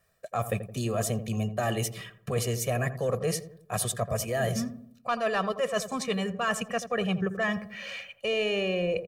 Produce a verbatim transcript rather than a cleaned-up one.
afectivas, sentimentales, pues sean acordes a sus capacidades. Uh-huh. Cuando hablamos de esas funciones básicas, por ejemplo, Frank, eh,